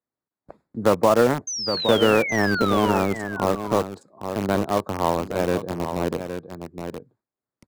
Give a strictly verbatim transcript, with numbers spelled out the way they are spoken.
The butter, the sugar, and bananas and are bananas cooked, are and then alcohol is added and ignited. and ignited.